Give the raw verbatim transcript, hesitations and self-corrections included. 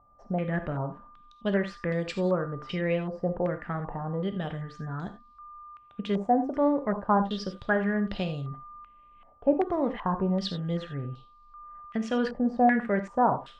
it's made up of. Whether spiritual or material, simple or compounded, it matters not, which is sensible or conscious of pleasure and pain, capable of happiness or misery, and so is concerned for itself,